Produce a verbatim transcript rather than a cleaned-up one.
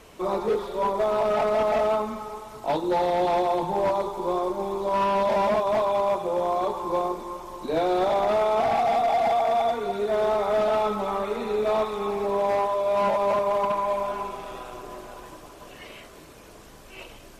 الله أكبر الله أكبر لا إله إلا الله